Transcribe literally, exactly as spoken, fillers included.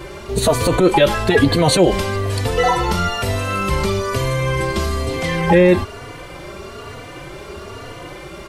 早速やっていきましょう。えー